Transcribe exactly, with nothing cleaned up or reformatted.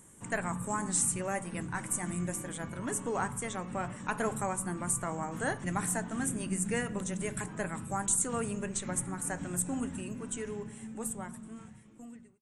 Қуаныш сыйла деген акцияны ұйымдастырып жатырмыз. Бұл акция жалпы Атырау қаласынан бастау алды. Мақсатымыз негізгі бұл жерде қарттарға қуаныш сыйлау, ең бірінші басты мақсатымыз көңіл күйін көтеру, бос уақытын